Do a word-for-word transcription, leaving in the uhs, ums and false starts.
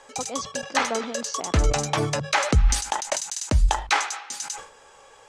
Pag speaker ng headset.